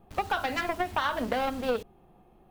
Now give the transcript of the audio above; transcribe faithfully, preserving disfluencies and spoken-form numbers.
ก็กลับไปนั่งรถไฟฟ้าเหมือนเดิมดิ